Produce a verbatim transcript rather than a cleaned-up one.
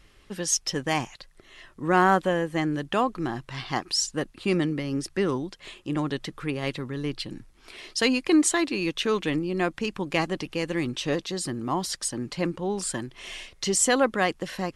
to that, rather than the dogma, perhaps, that human beings build in order to create a religion. So you can say to your children, you know, people gather together in churches and mosques and temples and to celebrate the fact